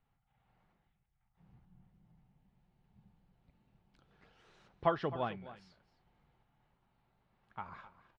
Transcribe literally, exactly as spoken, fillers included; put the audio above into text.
Partial blindness. Ah.